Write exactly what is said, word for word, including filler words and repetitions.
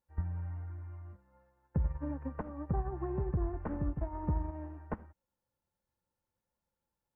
Looking for a window today.